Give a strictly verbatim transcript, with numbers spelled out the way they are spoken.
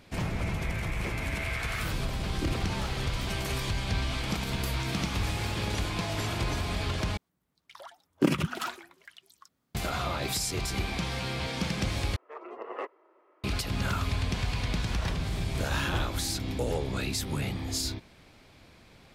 The Hive City. Need to know. The house always wins.